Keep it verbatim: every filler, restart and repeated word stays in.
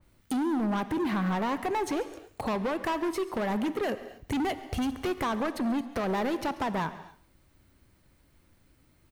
ᱤᱧ ᱱᱚᱣᱟᱛᱤᱧ ᱦᱟᱦᱟᱲᱟ ᱟᱠᱟᱱᱟ ᱡᱮ ᱠᱷᱚᱵᱚᱨ ᱠᱟᱜᱚᱡᱤ ᱠᱚᱲᱟ ᱜᱤᱫᱽᱨᱟᱹ ᱛᱤᱱᱟᱹᱜ ᱴᱷᱤᱠ ᱛᱮ ᱠᱟᱜᱚᱡ ᱢᱤᱫ ᱛᱚᱞᱟᱨᱮᱭ ᱪᱟᱯᱟᱫᱟ।